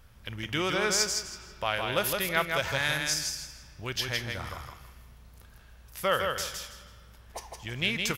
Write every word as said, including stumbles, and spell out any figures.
And we do this by lifting up the hands which hang down. Third, you need to